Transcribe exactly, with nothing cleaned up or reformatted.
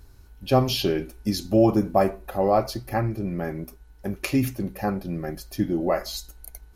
Jamshed is bordered by Karachi Cantonment and Clifton Cantonment to the west.